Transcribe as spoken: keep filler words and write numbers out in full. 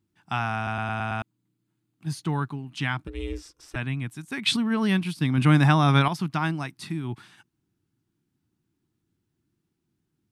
uh, historical Japanese setting. It's it's actually really interesting. I'm enjoying the hell out of it. Also, Dying Light two.